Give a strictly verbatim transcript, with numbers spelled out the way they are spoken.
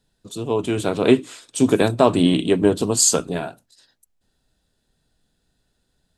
之后就想说，诶，诸葛亮到底有没有这么神呀？